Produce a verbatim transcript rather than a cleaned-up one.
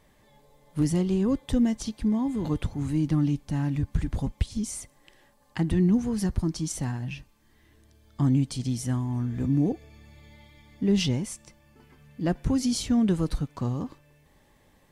vous allez automatiquement vous retrouver dans l'état le plus propice à de nouveaux apprentissages en utilisant le mot, le geste, la position de votre corps